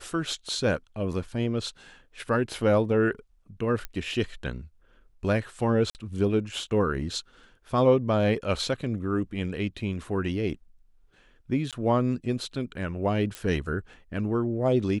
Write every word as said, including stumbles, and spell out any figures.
first set of the famous Schwarzwälder Dorfgeschichten, Black Forest Village Stories, followed by a second group in eighteen forty-eight. These won instant and wide favor and were widely